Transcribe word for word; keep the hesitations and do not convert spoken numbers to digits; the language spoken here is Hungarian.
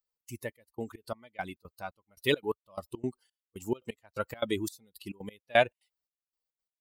titeket konkrétan megállítottátok, mert tényleg ott tartunk, hogy volt még hátra kb. huszonöt kilométer,